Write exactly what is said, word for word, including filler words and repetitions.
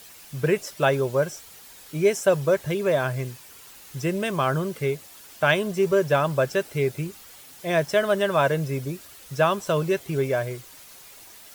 Bridge flyovers इहे सभु बि ठही विया आहिनि जिन में माण्हुनि खे टाइम जी बि जाम बचत थिए थी ऐं अचण वञण वारनि जी बि जाम सहूलियत थी वई आहे।